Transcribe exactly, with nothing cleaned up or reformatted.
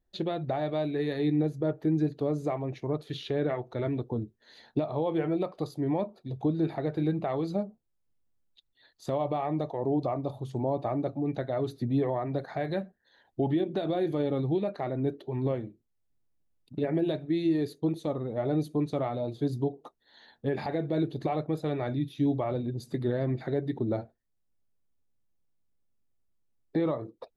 بقى الدعايه بقى اللي هي ايه، الناس بقى بتنزل توزع منشورات في الشارع والكلام ده كله. لا، هو بيعمل لك تصميمات لكل الحاجات اللي انت عاوزها، سواء بقى عندك عروض، عندك خصومات، عندك منتج عاوز تبيعه، عندك حاجه، وبيبدا بقى يفيرله لك على النت اونلاين. يعمل لك بيه سبونسر، اعلان سبونسر على الفيسبوك، الحاجات بقى اللي بتطلع لك مثلا على اليوتيوب، على الانستجرام، الحاجات دي كلها. ايه رايك؟